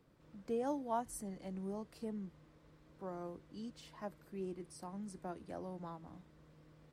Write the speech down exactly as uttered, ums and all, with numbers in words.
Dale Watson and Will Kimbrough each have created songs about Yellow Mama.